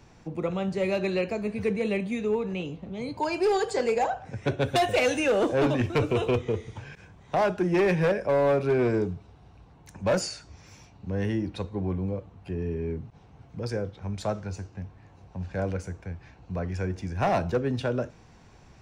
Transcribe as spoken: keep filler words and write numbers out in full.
वो पूरा मन जाएगा। अगर लड़का करके कर दिया, लड़की हो तो नहीं, यानी कोई भी हो चलेगा, बस हेल्दी हो। हाँ तो ये है, और बस मैं ही सबको बोलूँगा कि बस यार हम साथ कर सकते हैं, हम ख्याल रख सकते हैं, बाकी सारी चीज़ें हाँ जब इंशाल्लाह